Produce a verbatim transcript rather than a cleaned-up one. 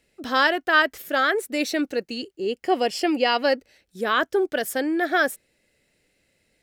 भारतात् फ्रान्स् देशं प्रति एकवर्षं यावद् यातुं प्रसन्नः अस्मि।